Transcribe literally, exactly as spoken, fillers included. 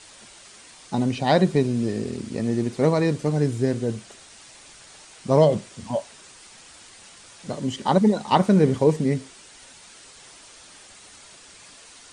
انا مش عارف ال... يعني اللي بيتفرجوا عليه بيتفرجوا عليه ازاي بجد. ده رعب. اه. لا مش عارف، انا عارف ان اللي بيخوفني ايه.